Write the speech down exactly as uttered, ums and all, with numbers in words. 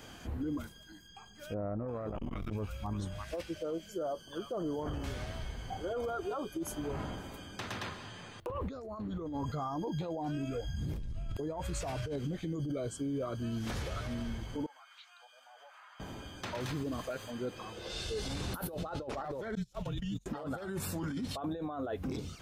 Blame my friend. Yeah, no, well, I'm not about money. Okay, so it's uh, you tell me one million. Where, where, where would you see one? I don't get one million on car. I don't get one million. But your officer beg, make it no be like say at the at the I'll give you five hundred thousand. Add up, add up, add up. Very, I'm very fully family man like me.